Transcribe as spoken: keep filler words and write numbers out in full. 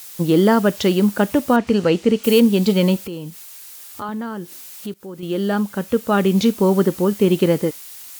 எல்லாவற்றையும் கட்டுப்பாட்டில் வைத்திருக்கிறேன் என்று நினைத்தேன். ஆனால் இப்போது எல்லாம் கட்டுப்பாடின்றி போவது போல் தெரிகிறது.